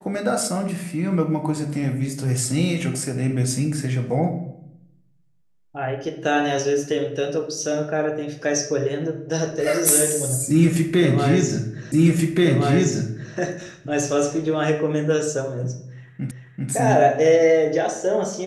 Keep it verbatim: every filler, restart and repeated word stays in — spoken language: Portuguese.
recomendação de filme, alguma coisa que você tenha visto recente, ou que você lembre assim, que seja bom. Aí que tá, né? Às vezes tem tanta opção, o cara tem que ficar escolhendo, dá até desânimo, né? Sim, eu fico É mais, perdido. Sim, eu fico é mais, perdido. mais fácil pedir uma recomendação mesmo. Cara, Sim. é, de ação, assim.